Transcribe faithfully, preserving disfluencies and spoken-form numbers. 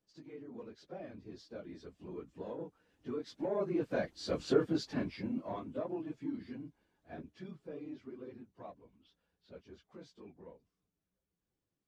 investigator will expand his studies of fluid flow to explore the effects of surface tension on double diffusion and two-phase related problems, such as crystal growth.